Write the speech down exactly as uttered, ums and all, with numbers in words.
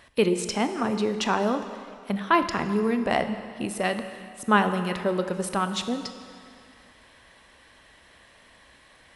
"It is ten, my dear child, and high time you were in bed," he said, smiling at her look of astonishment.